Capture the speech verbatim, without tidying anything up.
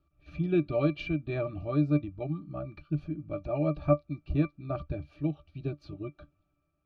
Viele Deutsche, deren Häuser die Bombenangriffe überdauert hatten, kehrten nach der Flucht wieder zurück.